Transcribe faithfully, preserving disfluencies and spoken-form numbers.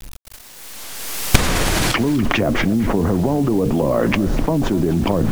Closed captioning for Geraldo at Large was sponsored in part